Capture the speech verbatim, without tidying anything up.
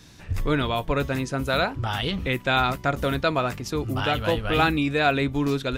Bueno, ba, oporretan izan zara. Bai. Eta tarte honetan badakizu, udako bai, bai, bai. plan idealei buruz galdetu